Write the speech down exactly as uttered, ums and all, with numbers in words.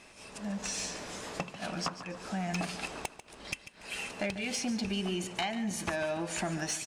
That's, that was a good plan. There do seem to be these ends, though, from the